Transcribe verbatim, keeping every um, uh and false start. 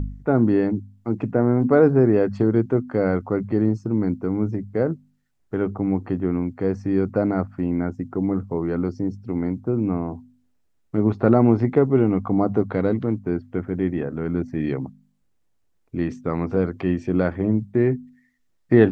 También, aunque también me parecería chévere tocar cualquier instrumento musical, pero como que yo nunca he sido tan afín así como el hobby a los instrumentos, no. Me gusta la música, pero no como a tocar algo, entonces preferiría lo de los idiomas. Listo, vamos a ver qué dice la gente. Sí, el